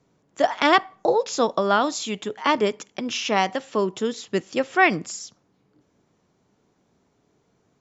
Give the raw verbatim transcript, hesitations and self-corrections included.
The app also allows you to edit and share the photos with your friends.